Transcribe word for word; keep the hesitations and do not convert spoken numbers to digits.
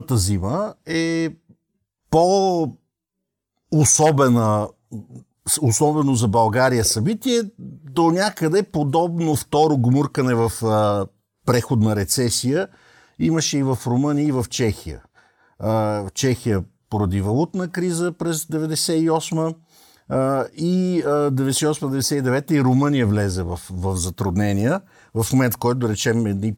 зима е по-особена, особено за България събитие, до някъде подобно второ гмуркане в а, преходна рецесия имаше и в Румъния, и в Чехия. А, в Чехия поради валутна криза през деветдесет и осма а, и деветдесет и осма деветдесет и девета и Румъния влезе в, в затруднения, в момент, в който, да речем, едни